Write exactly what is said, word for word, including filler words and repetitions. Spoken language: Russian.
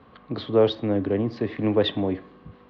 государственная граница фильм восьмой